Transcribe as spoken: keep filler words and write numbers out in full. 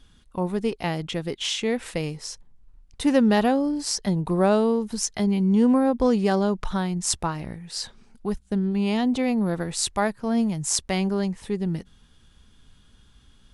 over the edge of its sheer face to the meadows and groves and innumerable yellow pine spires, with the meandering river sparkling and spangling through the midst.